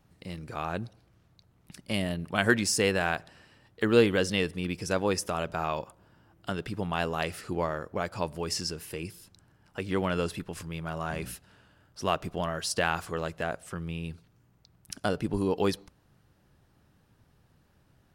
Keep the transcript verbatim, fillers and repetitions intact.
in God. And when I heard you say that, it really resonated with me because I've always thought about uh, the people in my life who are what I call voices of faith. Like you're one of those people for me in my life. There's a lot of people on our staff who are like that for me. Uh, the people who always